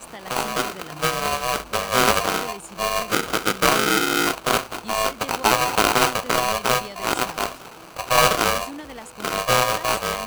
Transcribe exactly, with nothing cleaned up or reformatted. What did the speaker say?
hasta las cinco de la mañana. La decidió vivir y se llegó a la antes del día del sábado. Es una de las conductoras.